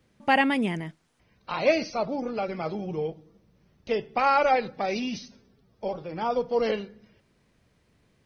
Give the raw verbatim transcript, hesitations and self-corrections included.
para mañana. A esa burla de Maduro, que para el país ordenado por él,